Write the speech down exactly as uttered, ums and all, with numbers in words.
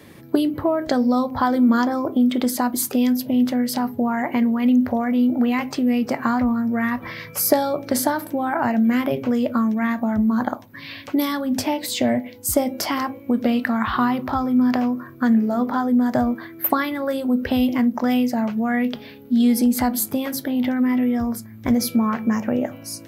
We import the low-poly model into the Substance Painter software, and when importing, we activate the auto unwrap, so the software automatically unwrap our model. Now in Texture, set tab, we bake our high-poly model on low-poly model. Finally, we paint and glaze our work using Substance Painter materials and Smart materials.